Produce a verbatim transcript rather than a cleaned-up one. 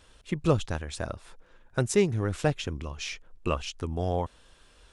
She blushed at herself, and seeing her reflection blush, blushed the more.